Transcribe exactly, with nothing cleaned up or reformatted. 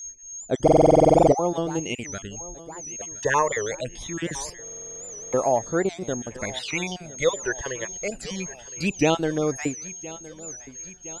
A guy more alone than anybody. A doubter, a curious. They're all hurting, they're marked by shame, guilt, they're coming up empty. Deep down their nose, they deep down their nose, they deep down